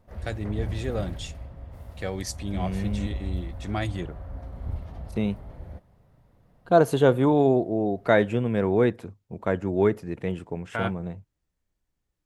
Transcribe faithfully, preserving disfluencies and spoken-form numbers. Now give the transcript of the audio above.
Academia Vigilante, que é o spin-off Hum, de, de My Hero. sim. Cara, você já viu o, o Kaiju número oito? O Kaiju oito, depende de como Ca- chama, né?